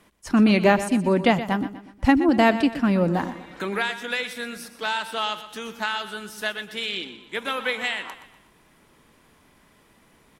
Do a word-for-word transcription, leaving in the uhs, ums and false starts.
Sangmirgasi Bodatang, Tamu Dabdi Kanyola. Congratulations, class of two thousand seventeen. Give them a big hand.